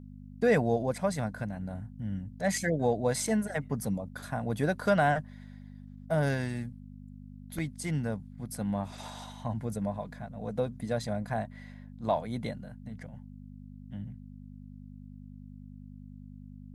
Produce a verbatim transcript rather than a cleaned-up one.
对，我我超喜欢柯南的，嗯，但是我我现在不怎么看，我觉得柯南，呃，最近的不怎么好，不怎么好看了，我都比较喜欢看老一点的那种，嗯。